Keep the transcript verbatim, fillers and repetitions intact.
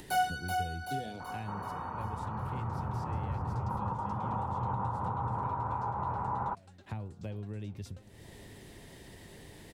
that we do. Yeah. And there were some kids in C E X in first year units how they were really disappointed.